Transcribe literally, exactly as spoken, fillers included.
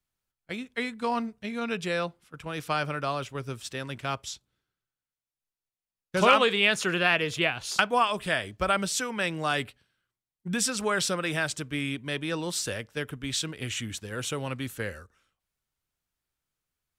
Are you are you going are you going to jail for twenty-five hundred dollars worth of Stanley Cups? Clearly, I'm, the answer to that is yes. I, well, okay, but I'm assuming like this is where somebody has to be maybe a little sick. There could be some issues there, so I want to be fair.